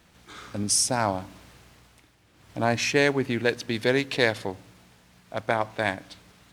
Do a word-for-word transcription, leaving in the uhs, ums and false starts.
and sour. And I share with you, let's be very careful about that.